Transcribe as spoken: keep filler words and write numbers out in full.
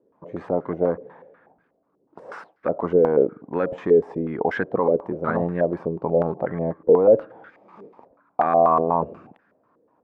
či sa akože, akože lepšie si ošetrovať tie zranenia, aby som to mohol tak nejak povedať. A